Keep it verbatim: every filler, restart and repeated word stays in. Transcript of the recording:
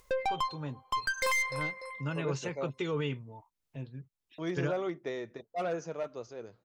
con tu mente, no, no negociar contigo mismo. Tú dices pero, algo y te, te para de ese rato hacer.